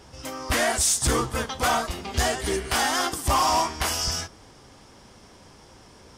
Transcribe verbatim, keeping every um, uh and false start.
Get stupid but make it and fall.